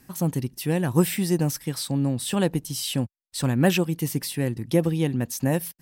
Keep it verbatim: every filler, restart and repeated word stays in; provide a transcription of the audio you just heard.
intellectuelle a refusé d'inscrire son nom sur la pétition sur la majorité sexuelle de Gabriel Matzneff,